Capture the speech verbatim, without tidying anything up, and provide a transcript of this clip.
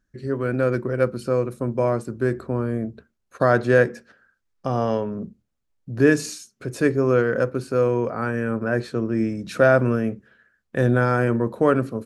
Here with another great episode of From Bars to Bitcoin Project. Um, this particular episode, I am actually traveling and I am recording from